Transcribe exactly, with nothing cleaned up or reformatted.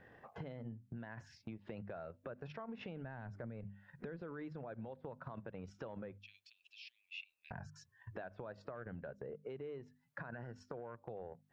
ten masks you think of. But the Strong Machine mask, I mean, there's a reason why multiple companies still make jokes of the Strong Machine masks. That's why Stardom does it. It is kind of historical